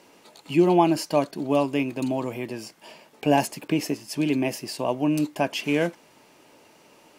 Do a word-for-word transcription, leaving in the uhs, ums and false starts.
you don't want to start welding the motor here. There's plastic pieces, it's really messy, so I wouldn't touch here.